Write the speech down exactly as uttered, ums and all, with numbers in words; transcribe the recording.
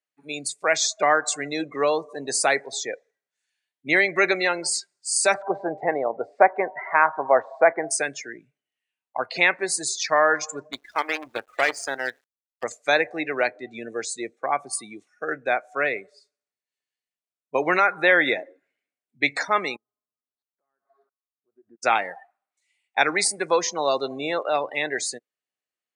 means fresh starts, renewed growth, and discipleship. Nearing Brigham Young's sesquicentennial, the second half of our second century, our campus is charged with becoming the Christ-centered, prophetically directed University of Prophecy. You've heard that phrase. But we're not there yet. Becoming with a desire. At a recent devotional, Elder Neil L. Anderson